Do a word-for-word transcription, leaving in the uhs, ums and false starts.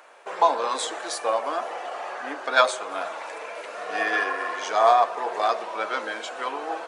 O balanço que estava impresso, né? E já aprovado previamente pelo